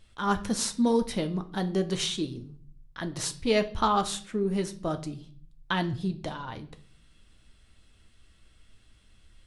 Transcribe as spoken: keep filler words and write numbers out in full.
Arthur smote him under the shin, and the spear passed through his body, and he died.